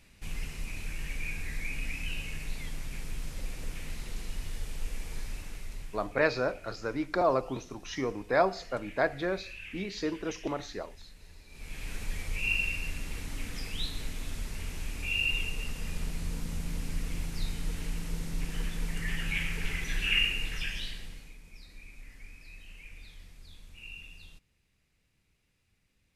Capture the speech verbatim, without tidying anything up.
L'empresa es dedica a la construcció d'hotels, habitatges i centres comercials.